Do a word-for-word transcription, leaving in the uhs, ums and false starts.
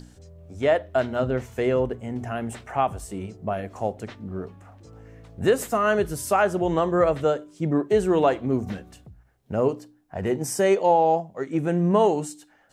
Yet another failed end times prophecy by a cultic group. This time it's a sizable number of the Hebrew Israelite movement. Note, I didn't say all or even most,